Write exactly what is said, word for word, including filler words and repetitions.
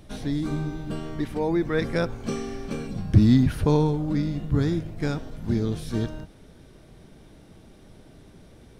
See, before we break up, before we break up, we'll sit